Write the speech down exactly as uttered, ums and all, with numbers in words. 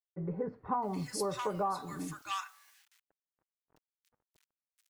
His poems, His were, poems forgotten. were forgotten.